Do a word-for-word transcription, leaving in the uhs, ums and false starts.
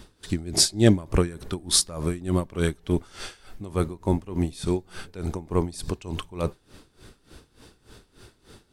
Więc nie ma projektu ustawy i nie ma projektu nowego kompromisu. Ten kompromis z początku lat